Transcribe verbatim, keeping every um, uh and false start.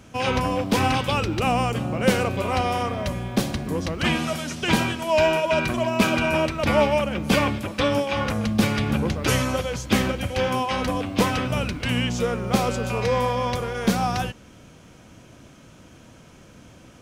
Va a ballare in maniera Ferrara, Rosalinda vestita di nuovo a trovare l'amore zappatore. Rosalinda vestita di nuovo balla lì, c'è la sua sorore.